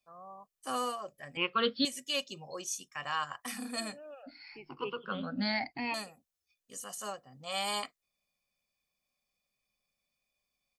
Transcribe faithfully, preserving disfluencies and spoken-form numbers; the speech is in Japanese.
そうだね。これチーズケーキも美味しいから。うんうん、チーズケーキとかもね。うん。良さそうだね。